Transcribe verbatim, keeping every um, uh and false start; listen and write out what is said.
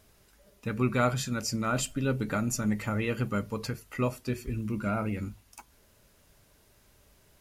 Der bulgarische Nationalspieler begann seine Karriere bei Botew Plowdiw in Bulgarien.